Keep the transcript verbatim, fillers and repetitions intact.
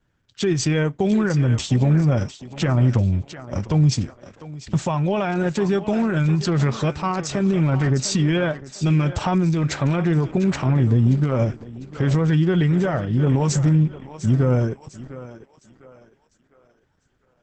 这些工人们提供的这样一种呃东西。反过来呢，这些工人就是和他签订了这个契约，那么他们就成了这个工厂里的一个，可以说是一个零件，一个螺丝钉，一个一个。